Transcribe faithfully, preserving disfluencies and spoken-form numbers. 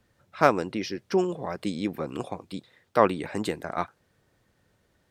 汉文帝是中华第一文皇帝，道理也很简单啊。